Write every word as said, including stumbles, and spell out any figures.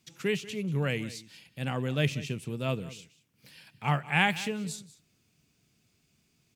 Christian grace in our relationships with others. Our actions